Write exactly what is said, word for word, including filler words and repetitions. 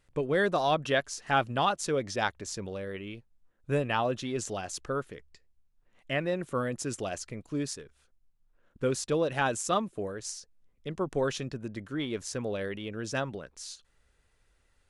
But where the objects have not so exact a similarity, the analogy is less perfect, and the inference is less conclusive, though still it has some force in proportion to the degree of similarity and resemblance.